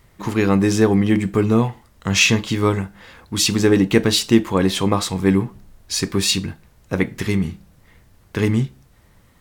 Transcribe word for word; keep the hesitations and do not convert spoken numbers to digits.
Découvrir un désert au milieu du pôle Nord, un chien qui vole, ou si vous avez les capacités pour aller sur Mars en vélo, c'est possible, avec Dreamy. Dreamy ?